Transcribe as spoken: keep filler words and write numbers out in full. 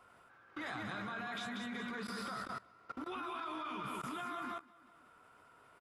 Yeah, that might actually be a good place to start. Whoa, whoa, whoa!